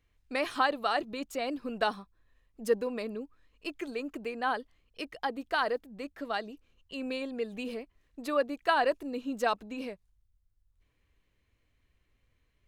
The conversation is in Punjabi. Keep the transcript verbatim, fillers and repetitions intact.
ਮੈਂ ਹਰ ਵਾਰ ਬੇਚੈਨ ਹੁੰਦਾ ਹਾਂ ਜਦੋਂ ਮੈਨੂੰ ਇੱਕ ਲਿੰਕ ਦੇ ਨਾਲ ਇੱਕ ਅਧਿਕਾਰਤ ਦਿੱਖ ਵਾਲੀ ਈਮੇਲ ਮਿਲਦੀ ਹੈ ਜੋ ਅਧਿਕਾਰਤ ਨਹੀਂ ਜਾਪਦੀ ਹੈ।